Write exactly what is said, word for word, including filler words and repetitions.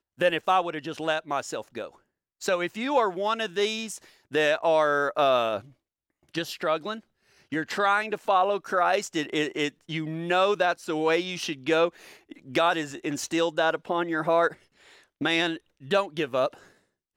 than if I would have just let myself go. So if you are one of these that are uh, just struggling, you're trying to follow Christ, it, it, it, you know that's the way you should go, God has instilled that upon your heart, man, don't give up.